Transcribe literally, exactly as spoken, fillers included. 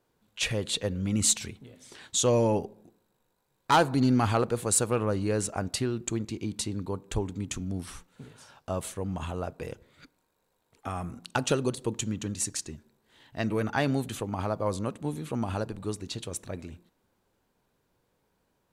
church and ministry. Yes. So I've been in Mahalape for several years until twenty eighteen. God told me to move yes. uh, from Mahalape. Um, actually, God spoke to me in twenty sixteen. And when I moved from Mahalape, I was not moving from Mahalape because the church was struggling.